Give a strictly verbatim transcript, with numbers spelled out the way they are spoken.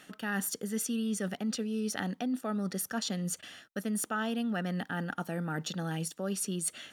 podcast is a series of interviews and informal discussions with inspiring women and other marginalised voices